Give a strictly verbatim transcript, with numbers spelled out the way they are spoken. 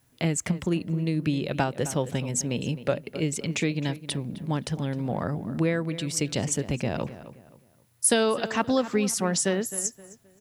as complete newbie about this whole thing as me, but is intrigued enough to want to learn more, where would you suggest that they go? So a couple of resources.